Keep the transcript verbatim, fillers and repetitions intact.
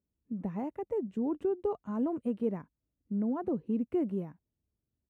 ᱫᱟᱭᱟ ᱠᱟᱛᱮ ᱡᱳᱨ ᱡᱳᱨ ᱫᱚ ᱟᱞᱚᱢ ᱮᱜᱮᱨᱟ ᱾ ᱱᱚᱶᱟ ᱫᱚ ᱦᱤᱨᱠᱟᱹ ᱜᱮᱭᱟ ᱾